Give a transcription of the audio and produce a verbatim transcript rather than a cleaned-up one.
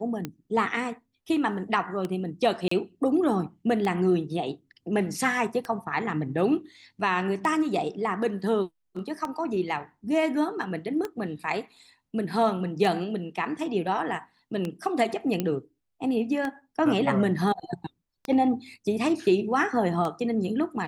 của mình là ai. Khi mà mình đọc rồi thì mình chợt hiểu, đúng rồi, mình là người vậy, mình sai chứ không phải là mình đúng. Và người ta như vậy là bình thường, chứ không có gì là ghê gớm mà mình đến mức mình phải mình hờn, mình giận, mình cảm thấy điều đó là mình không thể chấp nhận được. Em hiểu chưa? Có nghĩa là mình hờn. Cho nên chị thấy chị quá hời hợt, cho nên những lúc mà